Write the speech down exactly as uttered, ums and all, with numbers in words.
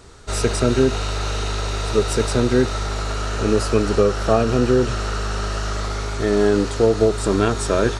six hundred. It's about six hundred. And this one's about five hundred. And twelve volts on that side.